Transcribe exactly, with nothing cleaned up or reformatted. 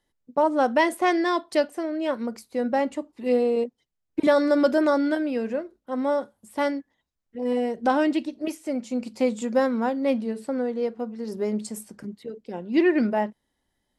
Valla ben sen ne yapacaksan onu yapmak istiyorum. Ben çok e, planlamadan anlamıyorum. Ama sen e, daha önce gitmişsin çünkü tecrüben var. Ne diyorsan öyle yapabiliriz. Benim için sıkıntı yok yani. Yürürüm ben.